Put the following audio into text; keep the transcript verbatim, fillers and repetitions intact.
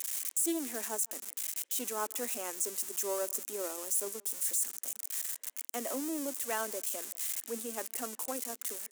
Seeing her husband, she dropped her hands into the drawer of the bureau as though looking for something, and only looked round at him when he had come quite up to her.